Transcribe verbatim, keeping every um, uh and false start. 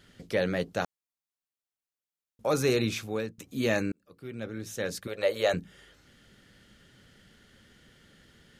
kell megy. Tehát azért is volt ilyen a Körne Brüsszel, Körne ilyen